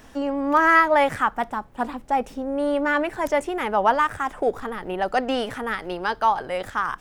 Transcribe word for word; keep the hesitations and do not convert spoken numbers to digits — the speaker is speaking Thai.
ดีมากเลยค่ะประจับประทับใจที่นี่มากไม่เคยเจอที่ไหนแบบว่าราคาถูกขนาดนี้แล้วก็ดีขนาดนี้มาก่อนเลยค่ะ